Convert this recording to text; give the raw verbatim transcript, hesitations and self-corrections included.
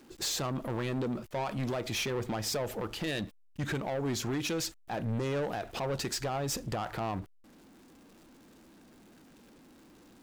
some random thought you'd like to share with myself or Ken, you can always reach us at mail at politics guys dot com.